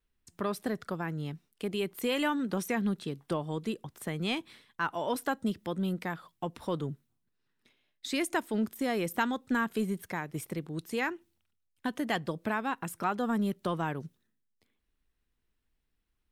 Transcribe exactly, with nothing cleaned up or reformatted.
Sprostredkovanie, kedy je cieľom dosiahnutie dohody o cene a o ostatných podmienkach obchodu. Šiesta funkcia je samotná fyzická distribúcia, a teda doprava a skladovanie tovaru.